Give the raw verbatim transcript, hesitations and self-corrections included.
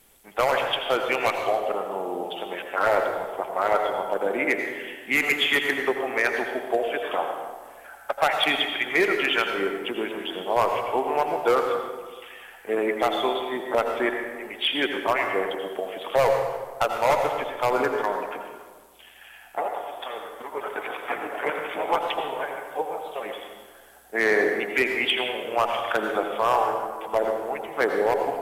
Então a gente fazia uma compra no supermercado, no farmácia, na padaria e emitia aquele documento, o cupom fiscal. A partir de primeiro de janeiro de dois mil e dezenove, houve uma mudança é, e passou-se a ser emitido, ao invés do cupom fiscal, a nota fiscal eletrônica. A nota fiscal eletrônica traz informações, informações é, e permite um, uma fiscalização, um trabalho muito melhor